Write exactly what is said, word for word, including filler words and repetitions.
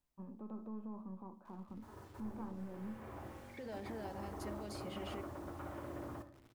嗯，都都都说很好看，很很感人。是的，是的，他最后其实是